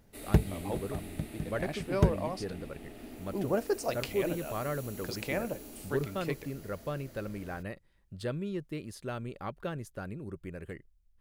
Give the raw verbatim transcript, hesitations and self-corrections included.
தற்போதைய பாராளுமன்ற உறுப்பினர் புர்ஹானுத்தீன் ரப்பானி தலைமையிலான ஜம்மியத்தே இஸ்லாமி ஆப்கானிஸ்தானின் உறுப்பினர்கள்.